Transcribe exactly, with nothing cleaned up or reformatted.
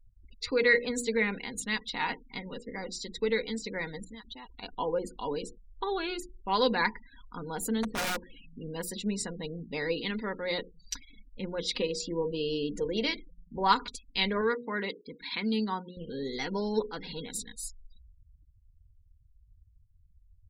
Twitter, Instagram, and Snapchat. And with regards to Twitter, Instagram, and Snapchat, I always, always, always follow back unless and until you message me something very inappropriate, in which case you will be deleted, blocked, and or reported depending on the level of heinousness.